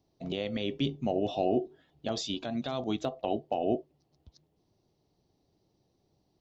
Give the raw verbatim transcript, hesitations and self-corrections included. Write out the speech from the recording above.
嘢未必冇好，有時更加會執到寶